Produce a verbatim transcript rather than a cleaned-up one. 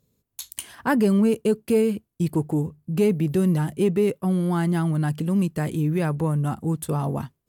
A ga-enwe oke ikuku ga-ebido na ebe ọwụwa anyanwụ na kilomita iri abụọ na otu awa.